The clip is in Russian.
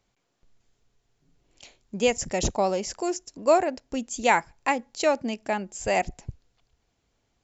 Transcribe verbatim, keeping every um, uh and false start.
детская школа искусств город пытьях отчетный концерт